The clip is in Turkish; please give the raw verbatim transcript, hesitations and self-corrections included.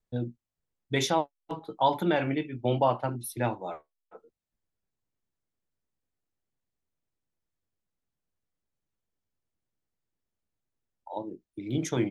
beş altı mermili bir bomba atan bir silah var. Abi ilginç oyun